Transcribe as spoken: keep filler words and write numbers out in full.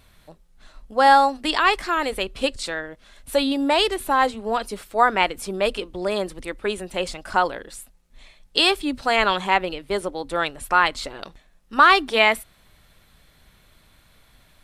Well, the icon is a picture, so you may decide you want to format it to make it blend with your presentation colors, if you plan on having it visible during the slideshow. My guess